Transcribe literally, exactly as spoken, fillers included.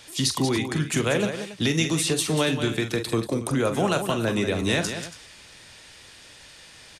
fiscaux et culturels. Les négociations, elles, devaient être conclues avant la fin de l'année dernière.